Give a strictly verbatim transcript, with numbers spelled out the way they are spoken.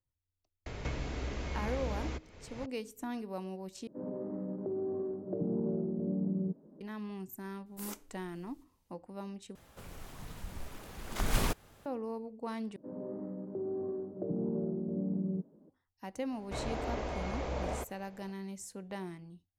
Arua kibuga ekisangibwa mu Bukiina mu nsanvu mu ttaano okuva mu kibuga olw'obugwanjuba ate mu bukiikakkono ekisalagana ne Sudaani.